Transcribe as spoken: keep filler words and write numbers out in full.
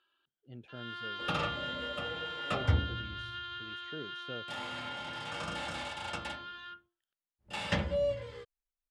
in terms of holding to these to these truths. So